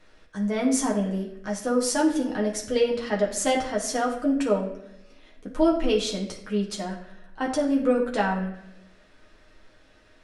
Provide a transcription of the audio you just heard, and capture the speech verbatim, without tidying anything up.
And then suddenly, as though something unexplained had upset her self-control, the poor patient creature utterly broke down.